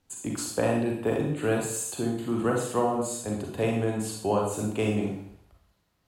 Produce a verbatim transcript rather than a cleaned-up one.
expanded their interests to include restaurants, entertainment, sports and gaming.